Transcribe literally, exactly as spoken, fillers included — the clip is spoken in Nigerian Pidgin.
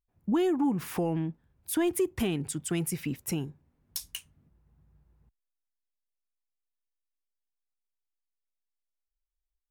wey rule from twenty ten to twenty fifteen.